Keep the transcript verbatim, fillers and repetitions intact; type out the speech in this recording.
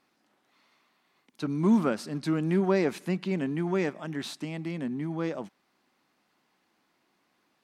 to move us into a new way of thinking, a new way of understanding, a new way of